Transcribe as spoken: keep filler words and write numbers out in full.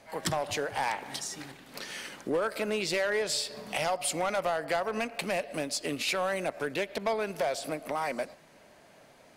Aquaculture Act. Work in these areas helps one of our government commitments, ensuring a predictable investment climate